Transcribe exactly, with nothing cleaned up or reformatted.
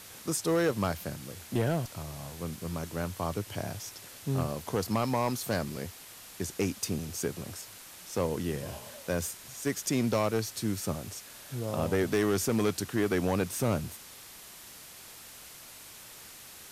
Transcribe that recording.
the story of my family. Yeah. Uh, when, when my grandfather passed, mm. uh, of course, my mom's family is eighteen siblings. So, yeah, that's sixteen daughters, two sons. No. Uh, they, they were similar to Kriya. They wanted sons.